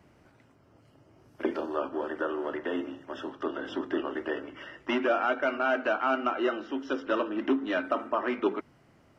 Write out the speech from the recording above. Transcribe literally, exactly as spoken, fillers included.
Ridallah wa ridal walidaini wa suhtul suhtul walidaini. Tidak akan ada anak yang sukses dalam hidupnya tanpa ridho